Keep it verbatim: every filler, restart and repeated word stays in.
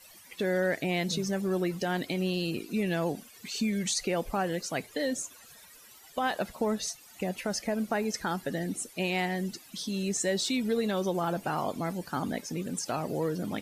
actor, and she's never really done any, you know, huge scale projects like this. But of course, you gotta trust Kevin Feige's confidence, and he says she really knows a lot about Marvel Comics and even Star Wars and like